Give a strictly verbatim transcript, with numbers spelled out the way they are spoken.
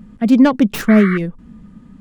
I did not betray you.